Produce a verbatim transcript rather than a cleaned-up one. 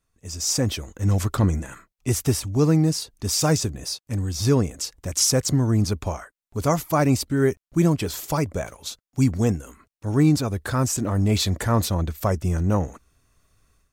is essential in overcoming them. It's this willingness, decisiveness, and resilience that sets Marines apart. With our fighting spirit, we don't just fight battles, we win them. Marines are the constant our nation counts on to fight the unknown.